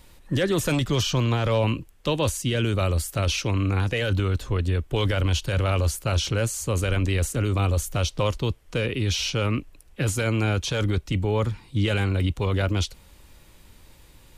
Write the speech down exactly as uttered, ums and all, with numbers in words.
Gyergyószentmiklóson már a tavaszi előválasztáson hát eldőlt, hogy polgármesterválasztás lesz, az er em dé es előválasztást tartott, és ezen Csergő Tibor jelenlegi polgármester